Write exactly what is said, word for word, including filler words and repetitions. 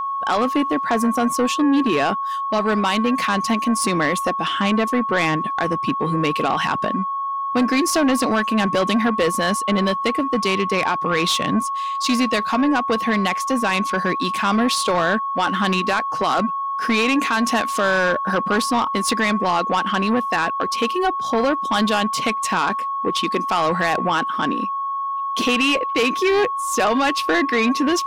elevate their presence on social media while reminding content consumers that behind every brand are the people who make it all happen. When Greenstone isn't working on building her business and in the thick of the day-to-day operations, she's either coming up with her next design for her e-commerce store, want honey dot club, creating content for her personal Instagram blog, Want Honey With That, or taking a polar plunge on TikTok, which you can follow her at Want Honey. Katie, thank you so much for agreeing to this